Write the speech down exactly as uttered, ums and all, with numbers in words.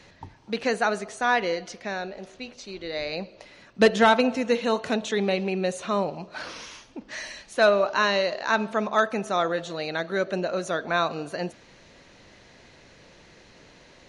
because I was excited to come and speak to you today, but driving through the hill country made me miss home. So I, I'm from Arkansas originally, and I grew up in the Ozark Mountains. And